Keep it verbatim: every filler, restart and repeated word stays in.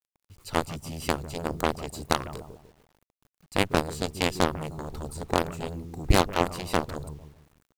超级绩效金融大家知道的。在本世介绍美国投资冠军股票高绩效投